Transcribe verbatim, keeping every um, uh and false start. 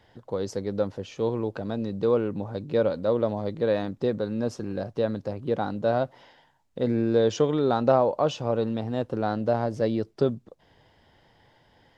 كويسة جدا في الشغل. وكمان الدول المهجرة دولة مهجرة، يعني بتقبل الناس اللي هتعمل تهجير عندها. الشغل اللي عندها أو أشهر المهنات اللي عندها زي الطب.